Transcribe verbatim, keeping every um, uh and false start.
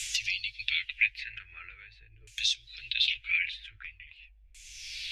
die wenigen Parkplätze normalerweise nur Besuchern des Lokals zugänglich.